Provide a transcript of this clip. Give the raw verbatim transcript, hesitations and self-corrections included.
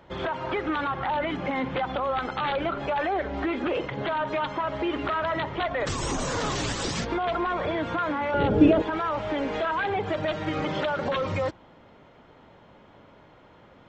səkkiz manat əlil pensiyası olan aylıq gəlir, güclü iqtisadiyyata bir qara ləkədir. Normal insan həyatı yaşamaq üçün daha neçə bəksizliklər boy göstərir.